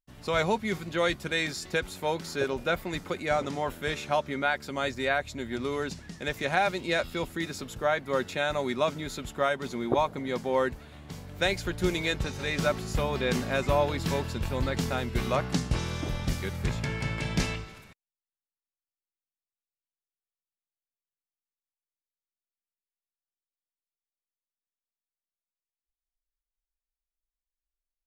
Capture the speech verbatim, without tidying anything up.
So I hope you've enjoyed today's tips, folks. It'll definitely put you on to more fish, help you maximize the action of your lures. And if you haven't yet, feel free to subscribe to our channel. We love new subscribers and we welcome you aboard. Thanks for tuning in to today's episode, and as always, folks, until next time, good luck and good fishing.